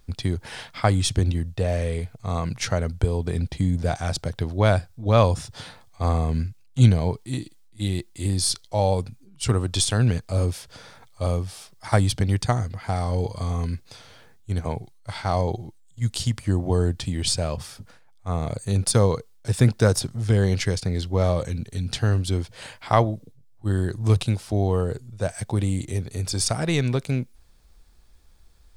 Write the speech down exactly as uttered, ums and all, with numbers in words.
to how you spend your day, um, trying to build into that aspect of we- wealth, um, you know, it, it is all sort of a discernment of of how you spend your time, how, um, you know, how you keep your word to yourself. Uh, and so I think that's very interesting as well in, in terms of how we're looking for the equity in, in society and looking